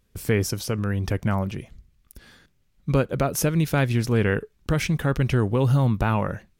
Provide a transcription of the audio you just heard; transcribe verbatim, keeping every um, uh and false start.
face of submarine technology. But about seventy-five years later, Prussian carpenter Wilhelm Bauer